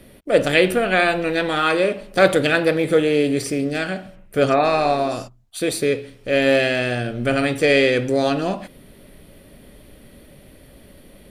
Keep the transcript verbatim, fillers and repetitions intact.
Beh, Draper eh, non è male, tra l'altro grande amico di, di Sinner, però sì sì, è veramente buono.